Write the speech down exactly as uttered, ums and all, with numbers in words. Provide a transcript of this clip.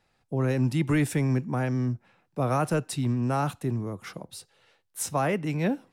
oder im Debriefing mit meinem Beraterteam nach den Workshops. Zwei Dinge,